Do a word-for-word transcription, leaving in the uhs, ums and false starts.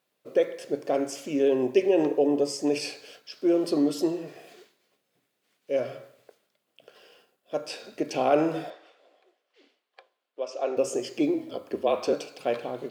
bedeckt mit ganz vielen Dingen, um das nicht spüren zu müssen. Er hat getan, was anders nicht ging, hat gewartet, drei Tage